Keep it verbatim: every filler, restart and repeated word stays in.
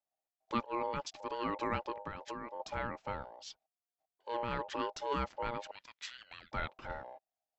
But we watched video directed by Jordan Terraferes. Email J T F management at gmail dot com.